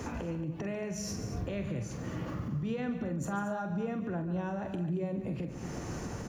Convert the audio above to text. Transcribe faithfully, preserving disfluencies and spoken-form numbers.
en tres ejes: bien pensada, bien planeada y bien ejecutada.